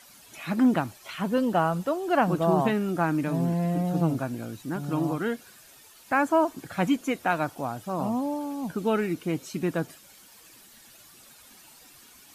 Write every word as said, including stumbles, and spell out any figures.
작은 감. 작은 감, 동그란 뭐 거. 조생감이라고, 네. 조성감이라고 그러시나? 어. 그런 거를 따서 가지째 따 갖고 와서 어. 그거를 이렇게 집에다